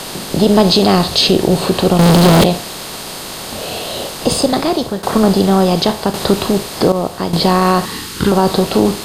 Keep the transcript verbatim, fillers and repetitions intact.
di immaginarci un futuro migliore. E se magari qualcuno di noi ha già fatto tutto, ha già provato tutto,